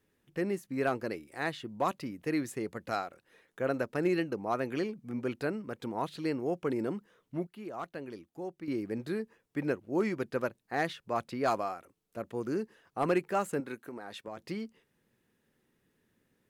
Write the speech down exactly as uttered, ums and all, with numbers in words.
Tennis வீராங்கனை ash party தெரிவு செய்யப்பட்டார். கடந்த பனிரெண்டு மாதங்களில் விம்பிள்டன் மற்றும் ஆஸ்திரேலியன் ஓபன் எனும் முக்கிய ஆட்டங்களில் கோப்பையை வென்று பின்னர் ஓய்வு பெற்றவர் ஆஷ் பார்ட்டி ஆவார். தற்போது அமெரிக்கா சென்றிருக்கும் ஆஷ் பார்ட்டி